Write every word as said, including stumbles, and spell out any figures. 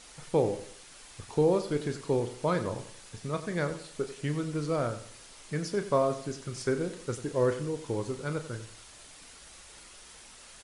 four. The cause which is called final is nothing else but human desire, insofar as it is considered as the original cause of anything.